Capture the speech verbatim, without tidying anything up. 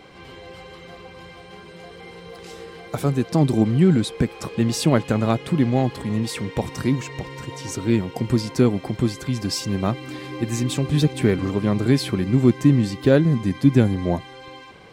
Afin d'étendre au mieux le spectre, l'émission alternera tous les mois entre une émission portrait où je portraitiserai un compositeur ou compositrice de cinéma et des émissions plus actuelles où je reviendrai sur les nouveautés musicales des deux derniers mois.